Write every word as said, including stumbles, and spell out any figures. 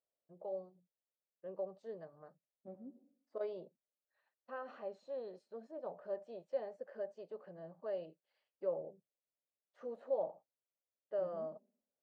人工人工智能嘛，嗯哼，所以它还是说是一种科技，既然是科技，就可能会有出错的嗯哼，